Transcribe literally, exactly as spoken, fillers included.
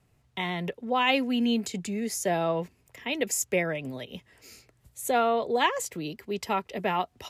and why we need to do so kind of sparingly. So last week we talked about